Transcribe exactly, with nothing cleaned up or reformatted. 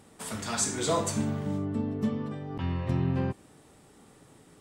Fantastic result.